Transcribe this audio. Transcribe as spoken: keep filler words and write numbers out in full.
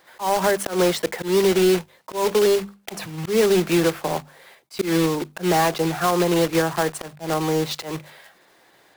All Hearts Unleashed, the community globally. It's really beautiful to imagine how many of your hearts have been unleashed. And